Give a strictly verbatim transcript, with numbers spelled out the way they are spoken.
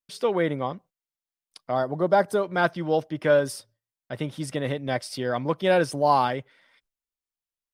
still waiting on. All right, we'll go back to Matthew Wolff because I think he's going to hit next here. I'm looking at his lie.